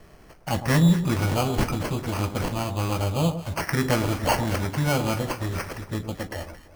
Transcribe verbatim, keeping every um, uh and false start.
Atén i resol les consultes del personal valorador adscrit a les oficines liquidadores de districte hipotecari.